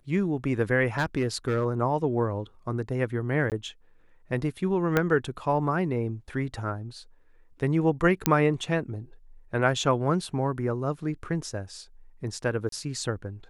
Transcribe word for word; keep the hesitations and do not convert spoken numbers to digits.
You will be the very happiest girl in all the world on the day of your marriage, and if you will remember to call my name three times, then you will break my enchantment, and I shall once more be a lovely princess instead of a sea serpent."